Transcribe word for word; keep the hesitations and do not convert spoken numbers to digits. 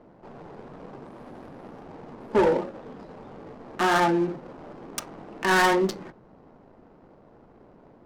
four. Um, and